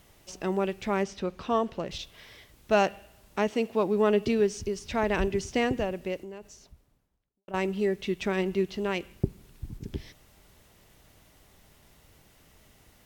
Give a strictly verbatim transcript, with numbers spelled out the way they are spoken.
and what it tries to accomplish. But I think what we want to do is, is try to understand that a bit, and that's what I'm here to try and do tonight.